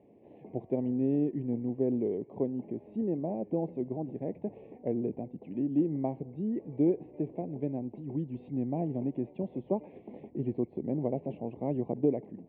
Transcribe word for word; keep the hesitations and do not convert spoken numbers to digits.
Pour terminer, une nouvelle chronique cinéma dans ce grand direct. Elle est intitulée Les Mardis de Stéphane Venanti. Oui, du cinéma, il en est question ce soir. Et les autres semaines, voilà, ça changera, il y aura de la culture.